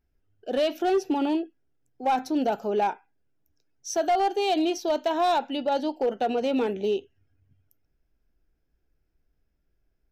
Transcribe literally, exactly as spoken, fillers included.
Reference म्हणून वाचून दाखवला। सदावर्ते यांनी स्वतः आपली बाजू कोर्टामध्ये मांडली।